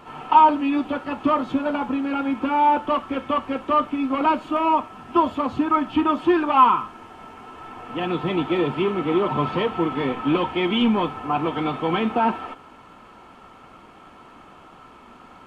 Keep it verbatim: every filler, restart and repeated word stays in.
al minuto catorce de la primera mitad. Toque, toque, toque y golazo. dos a cero el Chino Silva. Ya no sé ni qué decir, mi querido José, porque lo que vimos más lo que nos comentas